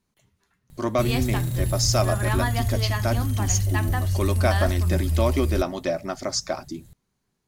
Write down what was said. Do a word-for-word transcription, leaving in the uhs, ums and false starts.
Probabilmente passava per l'antica città di Tusculum, collocata nel territorio della moderna Frascati.